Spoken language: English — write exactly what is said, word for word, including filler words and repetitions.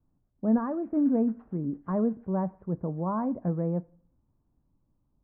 When I was in grade three, I was blessed with a wide array of